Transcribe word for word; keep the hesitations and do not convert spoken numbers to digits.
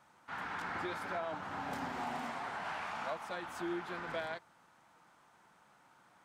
just um, outside sewage in the back.